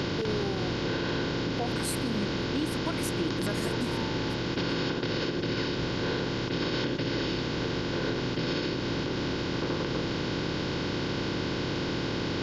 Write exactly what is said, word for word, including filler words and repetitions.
O porco-espinho. Isso, porco-espinho, exatamente.